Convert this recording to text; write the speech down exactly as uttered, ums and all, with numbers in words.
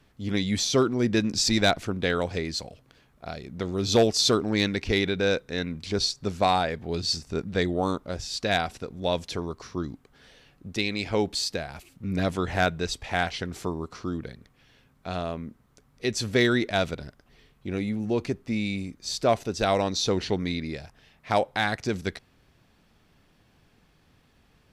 you know, you certainly didn't see that from Darrell Hazell. Uh, the results certainly indicated it, and just the vibe was that they weren't a staff that loved to recruit. Danny Hope's staff never had this passion for recruiting. Um, it's very evident. You know, you look at the stuff that's out on social media, how active the